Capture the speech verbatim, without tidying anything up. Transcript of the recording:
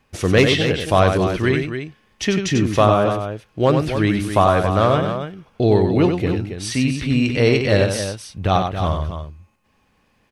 Information at five oh three, two two five, one three five nine or wilkin c p a s dot com.